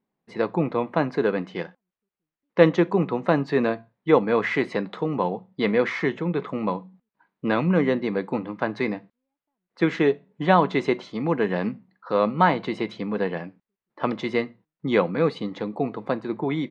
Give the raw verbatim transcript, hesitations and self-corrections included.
提到共同犯罪的问题了。但这共同犯罪呢，又没有事前的通谋，也没有事中的通谋，能不能认定为共同犯罪呢？就是绕这些题目的人和卖这些题目的人，他们之间有没有形成共同犯罪的故意？